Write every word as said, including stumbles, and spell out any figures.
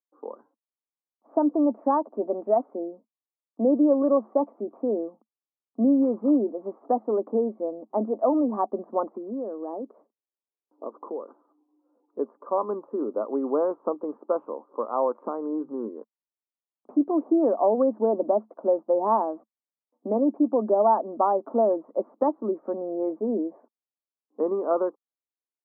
four. Something attractive and dressy. Maybe a little sexy, too. New Year's Eve is a special occasion, and it only happens once a year, right? Of course. It's common, too, that we wear something special for our Chinese New Year. People here always wear the best clothes they have. Many people go out and buy clothes, especially for New Year's Eve. Any other